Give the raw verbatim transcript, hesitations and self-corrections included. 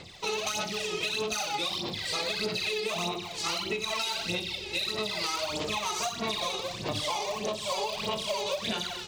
शांति